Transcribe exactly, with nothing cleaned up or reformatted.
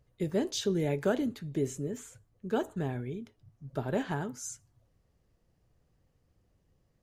Eventually I got into business, got married, bought a house.